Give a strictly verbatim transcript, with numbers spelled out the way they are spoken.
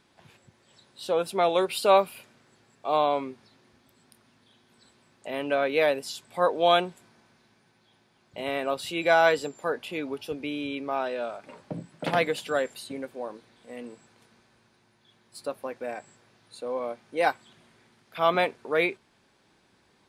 So this is my lerp stuff. Um, and uh, yeah, this is part one. And I'll see you guys in part two, which will be my uh, Tiger Stripes uniform and stuff like that. So uh, yeah, comment, rate,